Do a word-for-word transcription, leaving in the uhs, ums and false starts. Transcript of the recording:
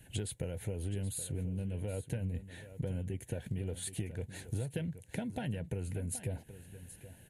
że sparafrazując słynne Nowe Ateny Benedykta Chmielowskiego. Zatem kampania prezydencka